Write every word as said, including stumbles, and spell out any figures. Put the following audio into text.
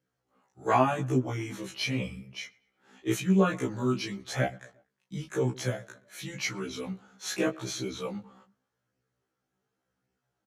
Ride the wave of change. If you like emerging tech, ecotech, futurism, skepticism,